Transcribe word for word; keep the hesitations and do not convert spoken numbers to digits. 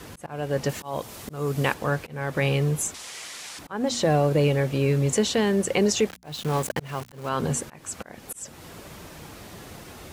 It's out of the default mode network in our brains. On the show, they interview musicians, industry professionals, and health and wellness experts.